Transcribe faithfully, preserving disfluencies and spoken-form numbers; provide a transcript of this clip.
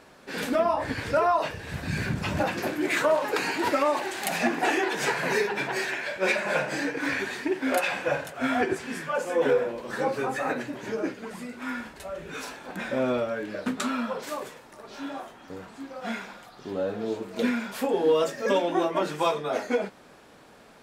Non, non. Le micro, non. Ce qui se passe, c'est que... Ah, لا نور فو استغفر الله مش برنا